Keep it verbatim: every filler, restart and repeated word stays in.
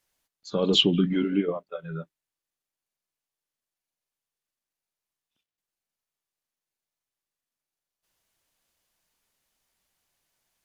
Sağda solda görülüyor Antalya'da.